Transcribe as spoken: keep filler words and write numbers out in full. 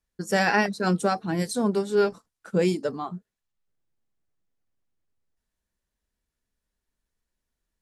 就在岸上抓螃蟹，这种都是可以的吗？